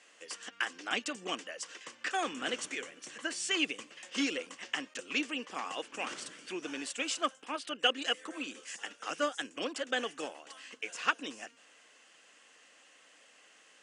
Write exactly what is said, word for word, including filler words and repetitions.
and Night of Wonders. Come and experience the saving, healing, and delivering power of Christ through the ministration of Pastor W F Kumuyi and other anointed men of God. It's happening at